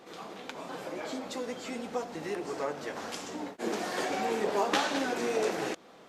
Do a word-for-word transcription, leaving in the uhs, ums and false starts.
緊張で急にバッて出ることあるじゃん。もうねババアになる。